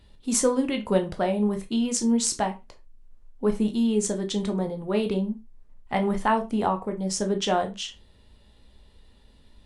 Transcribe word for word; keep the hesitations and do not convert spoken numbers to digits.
He saluted Gwynplaine with ease and respect, with the ease of a gentleman in waiting, and without the awkwardness of a judge.